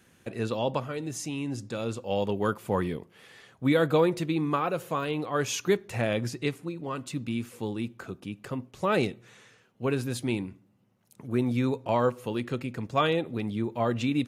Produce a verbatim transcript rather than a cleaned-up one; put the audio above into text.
that is all behind the scenes, does all the work for you. We are going to be modifying our script tags if we want to be fully cookie compliant. What does this mean? When you are fully cookie compliant, when you are G D